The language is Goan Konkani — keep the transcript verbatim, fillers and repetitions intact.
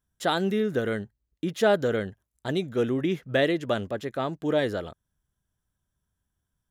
चांदील धरण, इचा धरण आनी गलुडीह बॅरेज बांदपाचें काम पुराय जालां.